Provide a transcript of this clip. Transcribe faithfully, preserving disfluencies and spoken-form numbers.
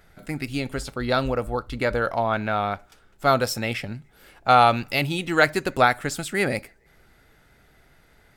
I think that he and Christopher Young would have worked together on uh, Final Destination. Um, and he directed the Black Christmas remake.